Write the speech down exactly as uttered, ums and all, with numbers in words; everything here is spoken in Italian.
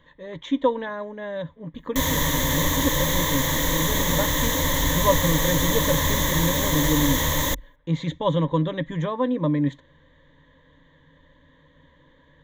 Eh, cito una, una, un piccolissimo i maschi svoltano il trentadue per cento in meno degli uomini e si sposano con donne più giovani ma meno